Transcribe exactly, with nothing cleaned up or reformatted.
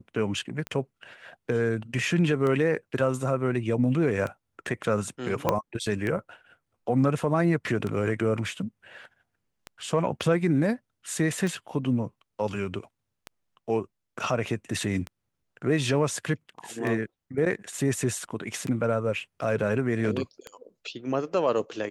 zıplıyormuş gibi. Top e, düşünce böyle biraz daha böyle yamuluyor ya. Tekrar Hı zıplıyor hı. falan, düzeliyor. Onları falan yapıyordu, böyle görmüştüm. Sonra o pluginle C S S kodunu alıyordu. O hareketli şeyin. Ve JavaScript Ama e, ve C S S kodu ikisini beraber ayrı ayrı veriyordu. evet, Figma'da da var o plugin.